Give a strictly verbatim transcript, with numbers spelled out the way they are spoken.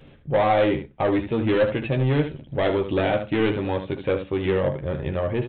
why are we still here after ten years? Why was last year the most successful year of, uh, in our history?